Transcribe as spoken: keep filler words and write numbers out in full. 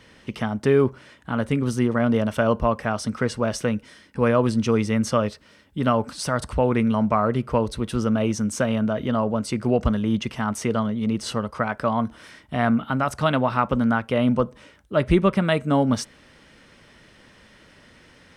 you can't do. And I think it was the Around the N F L podcast, and Chris Westling, who I always enjoy his insight, you know, starts quoting Lombardi quotes, which was amazing, saying that, you know, once you go up on a lead, you can't sit on it, you need to sort of crack on. Um, and that's kind of what happened in that game. But like, people can make no mistake.